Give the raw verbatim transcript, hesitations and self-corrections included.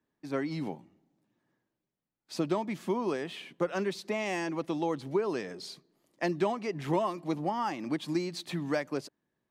These are evil. So don't be foolish, but understand what the Lord's will is. And don't get drunk with wine, which leads to reckless